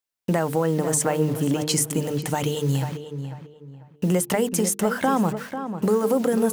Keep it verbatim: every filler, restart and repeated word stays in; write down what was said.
довольного своим величественным творением. Для строительства храма было выбрано